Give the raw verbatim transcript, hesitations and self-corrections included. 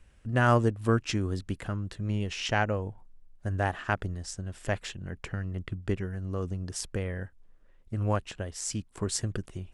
now that virtue has become to me a shadow, and that happiness and affection are turned into bitter and loathing despair, in what should I seek for sympathy?